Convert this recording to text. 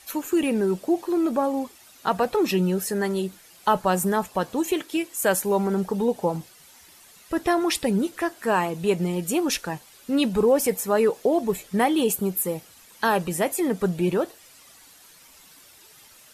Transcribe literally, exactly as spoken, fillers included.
фуфыренную куклу на балу, а потом женился на ней, опознав по туфельке со сломанным каблуком. Потому что никакая бедная девушка не бросит свою обувь на лестнице, а обязательно подберет